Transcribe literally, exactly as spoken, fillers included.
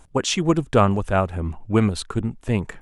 What she would have done without him, Wemyss couldn't think.